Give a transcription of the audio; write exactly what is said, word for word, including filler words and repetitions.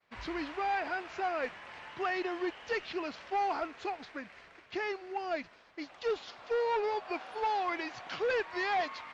To his right hand side, played a ridiculous forehand topspin, came wide, he's just fallen on the floor and it's clipped the edge.